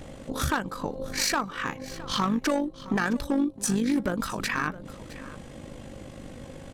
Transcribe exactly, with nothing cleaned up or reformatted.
汉口、上海、杭州、南通及日本考察。